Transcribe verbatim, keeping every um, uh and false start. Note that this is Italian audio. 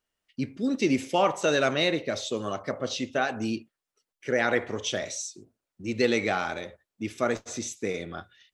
I punti di forza dell'America sono la capacità di creare processi, di delegare, di fare sistema,